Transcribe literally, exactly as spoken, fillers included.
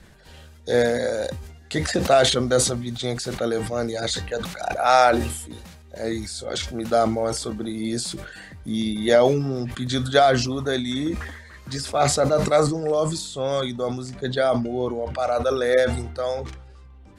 É, que, que você tá achando dessa vidinha que você tá levando e acha que é do caralho, enfim. É isso, eu acho que Me Dá a Mão é sobre isso. E é um pedido de ajuda ali, disfarçado atrás de um love song, de uma música de amor, uma parada leve. Então,